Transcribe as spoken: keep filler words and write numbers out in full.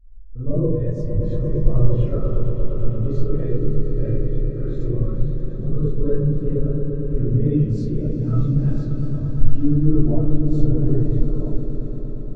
Below it seems to be a bottle shrub, and dislocated, baked, crystallized, almost blended together through the agency of mountain masses, peculiar white, so very difficult.